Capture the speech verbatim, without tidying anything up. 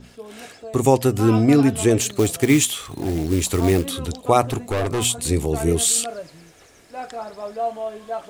Por volta de mil e duzentos depois de Cristo, o instrumento de quatro cordas desenvolveu-se.